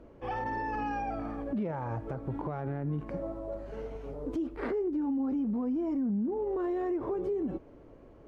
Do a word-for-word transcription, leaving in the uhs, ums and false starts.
Iată cu coana mică. De când i-a murit boierul, nu mai are hodină.